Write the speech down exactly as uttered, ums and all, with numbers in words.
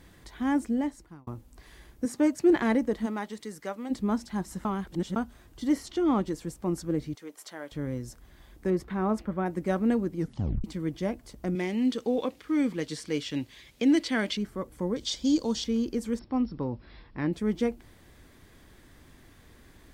has less power. The spokesman added that Her Majesty's government must have sufficient power to discharge its responsibility to its territories. Those powers provide the governor with the authority to reject, amend or approve legislation in the territory for, for which he or she is responsible, and to reject